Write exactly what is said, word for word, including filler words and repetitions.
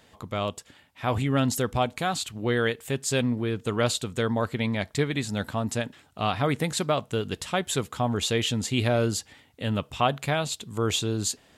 about how he runs their podcast, where it fits in with the rest of their marketing activities and their content, uh, how he thinks about the the types of conversations he has in the podcast versus